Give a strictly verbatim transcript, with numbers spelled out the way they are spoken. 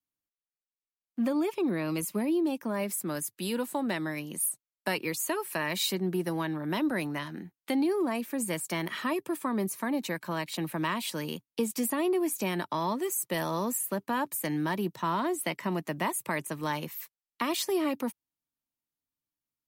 The living room is where you make life's most beautiful memories. But your sofa shouldn't be the one remembering them. The new life-resistant, high-performance furniture collection from Ashley is designed to withstand all the spills, slip-ups, and muddy paws that come with the best parts of life. Ashley High Performance